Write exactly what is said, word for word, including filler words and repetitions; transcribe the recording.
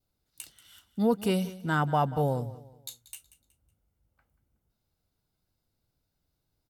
Nwoke na-agba bọọlụ